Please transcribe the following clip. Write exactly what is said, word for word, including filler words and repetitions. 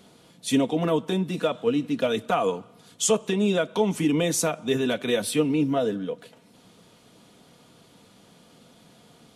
sino como una auténtica política de Estado, sostenida con firmeza desde la creación misma del bloque.